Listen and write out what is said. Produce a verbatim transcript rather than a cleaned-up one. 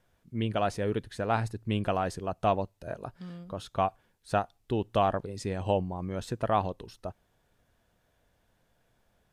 minkälaisia yrityksiä lähestyt, minkälaisilla tavoitteilla, mm. koska sä tuut tarviin siihen hommaan myös sitä rahoitusta.